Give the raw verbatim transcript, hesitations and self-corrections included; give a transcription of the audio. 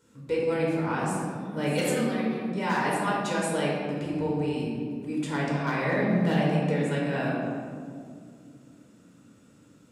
big learning for us. Like it's a learning. Yeah, it's not just like the people we we've tried to hire. That I think there's like a